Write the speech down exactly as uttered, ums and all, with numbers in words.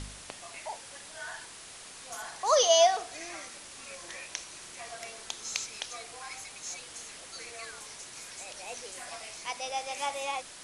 Ủa nhiều. À đây đây đây đây đây.